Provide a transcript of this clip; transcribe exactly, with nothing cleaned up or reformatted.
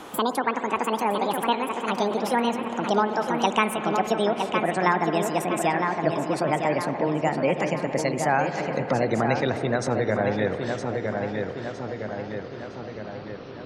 Se han hecho, ¿cuántos contratos han hecho de auditorías externas? ¿A qué instituciones? ¿Con qué montos? ¿Con qué alcance? ¿Con qué objetivo? Y por otro lado también si ya se iniciaron los concursos de alta dirección pública de esta gente especializada para que maneje las finanzas de Carabineros.